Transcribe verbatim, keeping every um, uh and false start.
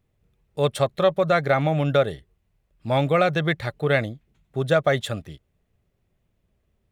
ଓ ଛତ୍ରପଦା ଗ୍ରାମ ମୁଣ୍ଡରେ, ମଙ୍ଗଳାଦେବୀ ଠାକୁରାଣୀ, ପୂଜା ପାଇଛନ୍ତି ।